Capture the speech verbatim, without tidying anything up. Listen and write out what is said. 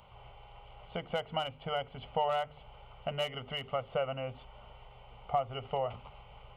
six x minus two x is four x, and negative three plus seven is positive four.